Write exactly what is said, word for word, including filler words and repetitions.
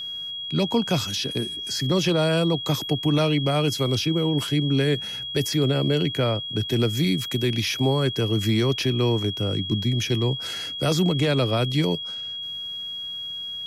לא כל כך, סגנון שלה היה לא כך פופולרי בארץ, ואנשים היו הולכים לבית ציוני אמריקה בתל אביב, כדי לשמוע את הרביעיות שלו ואת העיבודים שלו, ואז הוא מגיע לרדיו,